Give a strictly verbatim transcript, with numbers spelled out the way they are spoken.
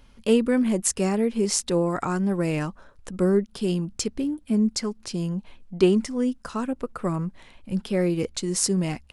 Abram had scattered his store on the rail. The bird came tipping and tilting, daintily caught up a crumb, and carried it to the sumac.